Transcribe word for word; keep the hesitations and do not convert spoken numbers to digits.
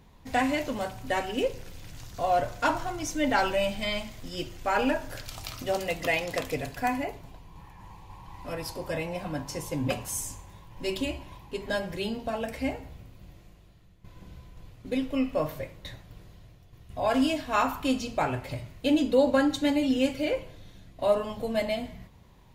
है तो मत डालिए। और अब हम इसमें डाल रहे हैं ये पालक जो हमने ग्राइंड करके रखा है और इसको करेंगे हम अच्छे से मिक्स। देखिए कितना ग्रीन पालक है, बिल्कुल परफेक्ट। और ये हाफ के जी पालक है, यानी दो बंच मैंने लिए थे और उनको मैंने